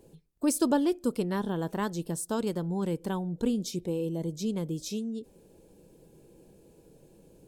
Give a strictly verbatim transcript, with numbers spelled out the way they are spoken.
Questo balletto, che narra la tragica storia d'amore tra un principe e la regina dei cigni,